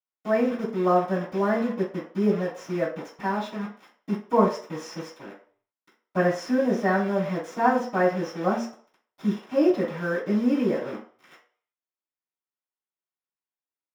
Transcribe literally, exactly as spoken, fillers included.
Inflamed with love and blinded with the vehemency of his passion, he forced his sister. But as soon as Amnon had satisfied his lust, he hated her immediately.